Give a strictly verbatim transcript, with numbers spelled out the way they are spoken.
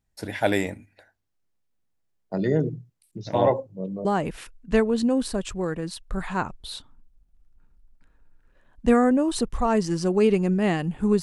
مصري حاليا. حاليا مش اه هعرف والله. Life, there was no such word as perhaps. There are no surprises awaiting a man who is